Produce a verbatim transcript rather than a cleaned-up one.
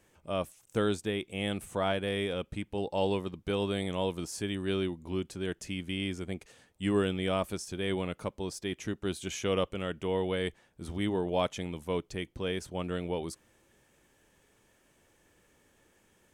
uh, Thursday and Friday. Uh, people all over the building and all over the city really were glued to their T Vs. I think you were in the office today when a couple of state troopers just showed up in our doorway as we were watching the vote take place, wondering what was